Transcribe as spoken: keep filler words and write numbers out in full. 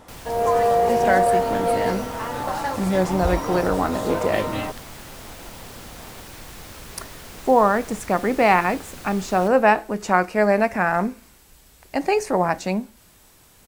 The star sequence in. And here's another glitter one that we did. For Discovery Bags, I'm Shelley Levet with Child Care Land dot com, and thanks for watching.